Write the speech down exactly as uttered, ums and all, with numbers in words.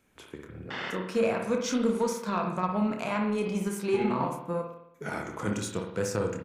entwickeln. Okay, er wird schon gewusst haben, warum er mir dieses Leben aufbürgt. Ja, du könntest doch besser, du